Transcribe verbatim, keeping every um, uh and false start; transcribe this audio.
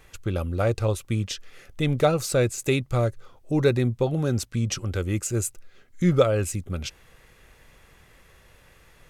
Beispiel am Lighthouse Beach, dem Gulfside State Park oder dem Bowmans Beach unterwegs ist, überall sieht man